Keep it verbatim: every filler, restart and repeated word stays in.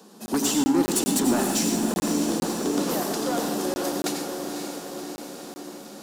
with humidity to match.